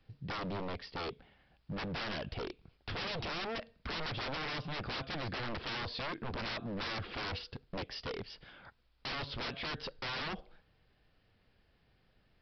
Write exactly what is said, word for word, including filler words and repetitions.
debut mixtape, The Donut Tape. twenty ten, pretty much everyone else in the collective is going to follow suit and put out their first mixtapes. Earl Sweatshirt's Earl,